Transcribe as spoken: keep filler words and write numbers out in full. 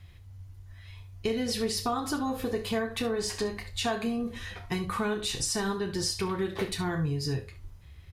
It is responsible for the characteristic chugging and crunch sound of distorted guitar music.